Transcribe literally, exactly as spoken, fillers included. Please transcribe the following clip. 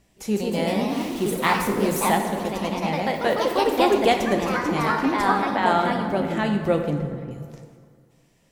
tuning in. He's absolutely obsessed with the Titanic. But before we get to the Titanic, can you talk about how you broke into it?